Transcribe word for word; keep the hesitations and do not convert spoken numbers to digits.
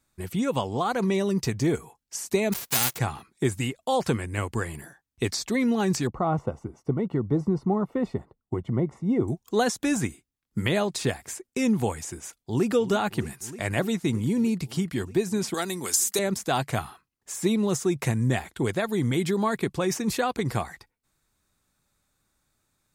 If you have a lot of mailing to do, Stamps dot com is the ultimate no-brainer. It streamlines your processes to make your business more efficient, which makes you less busy. Mail checks, invoices, legal documents, and everything you need to keep your business running with Stamps dot com. Seamlessly connect with every major marketplace and shopping cart.